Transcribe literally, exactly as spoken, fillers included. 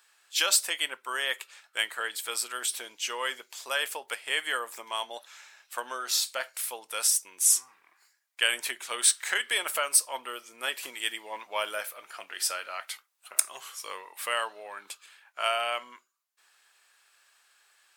Just taking a break, they encourage visitors to enjoy the playful behaviour of the mammal from a respectful distance. Mm. Getting too close could be an offence under the nineteen eighty-one Wildlife and Countryside Act. Fair enough. So, fair warned. Um,